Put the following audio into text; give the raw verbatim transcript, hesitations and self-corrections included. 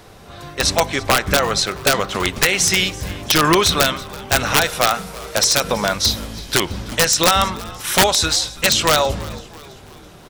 is occupied territory. They see Jerusalem and Haifa as settlements too. Islam forces Israel